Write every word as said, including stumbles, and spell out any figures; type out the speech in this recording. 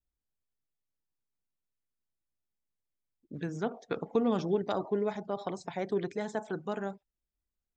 بالضبط، بيبقى كُلّه مشغول بقى وكل واحد بقى خلاص في حياته، واللي تلاقيها سافرت برّه.